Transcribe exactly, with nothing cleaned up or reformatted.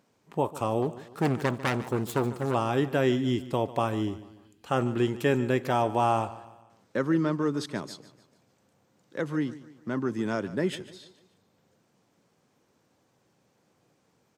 พวกเขาขึ้นกำปั้นขนส่งทั้งหลายได้อีกต่อไปท่านบลิงเกนได้กล่าวว่า Every member of this council, every member of the United Nations